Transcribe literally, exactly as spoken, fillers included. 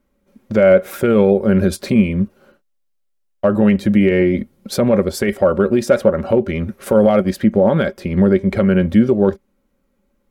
that Phil and his team are going to be a somewhat of a safe harbor. At least that's what I'm hoping for a lot of these people on that team, where they can come in and do the work